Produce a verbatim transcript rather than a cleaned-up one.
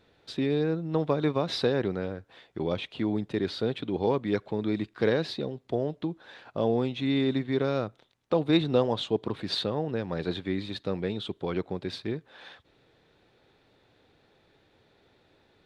você não vai levar a sério, né? Eu acho que o interessante do hobby é quando ele cresce a um ponto aonde ele vira, talvez não a sua profissão, né? Mas às vezes também isso pode acontecer.